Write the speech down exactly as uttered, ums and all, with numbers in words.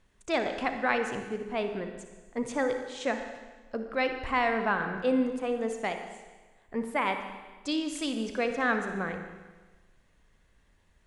Still it kept rising through the pavement, until it shook a great pair of arms in the tailor's face, and said, "Do you see these great arms of mine?"